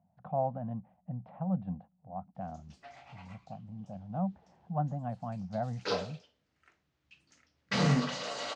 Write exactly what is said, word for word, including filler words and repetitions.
It's called an intelligent lockdown. What that means, I don't know. One thing I find very funny